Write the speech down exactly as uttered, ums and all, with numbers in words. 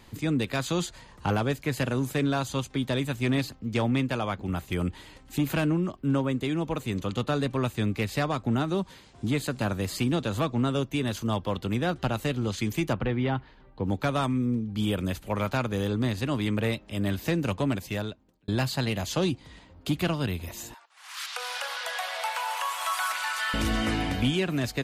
de casos, a la vez que se reducen las hospitalizaciones y aumenta la vacunación. Cifran un noventa y uno por ciento el total de población que se ha vacunado, y esta tarde, si no te has vacunado, tienes una oportunidad para hacerlo sin cita previa, como cada viernes por la tarde del mes de noviembre en el Centro Comercial Las Saleras. Soy Quique Rodríguez. Viernes que